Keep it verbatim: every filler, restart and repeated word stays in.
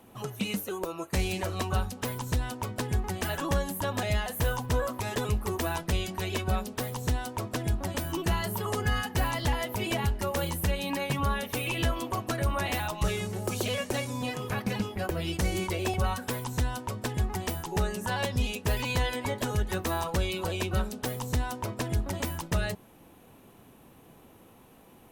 mu fi su ba mu kai nan ba. A ruwan sama ya sauko garin ku ba kai kai ba. Ga suna ga lafiya kawai sai nai ma filin gwagwarmaya mai bushe ganyen hakan ga bai daidai ba. Wanzami ƙaryar na da ba waiwai ba.